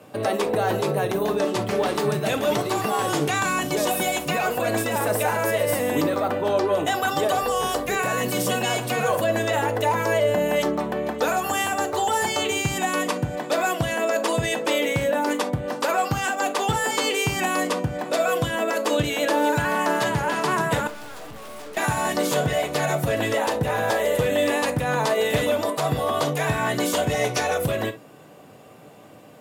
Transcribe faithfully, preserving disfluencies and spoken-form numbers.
Kanikani kalihobe mutu waliwe that success. We never go wrong.